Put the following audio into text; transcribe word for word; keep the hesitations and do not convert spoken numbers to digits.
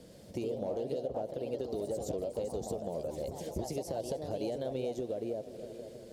तो ये मॉडल की अगर बात करेंगे तो दो हज़ार सोलह का ये दोस्तों मॉडल है। उसी के साथ साथ हरियाणा में ये जो गाड़ी आप